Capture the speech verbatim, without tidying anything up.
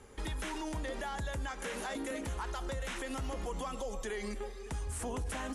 Full-time